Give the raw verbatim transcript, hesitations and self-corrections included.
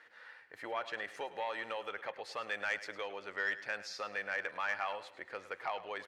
If you watch any football, you know that a couple Sunday nights ago was a very tense Sunday night at my house because the Cowboys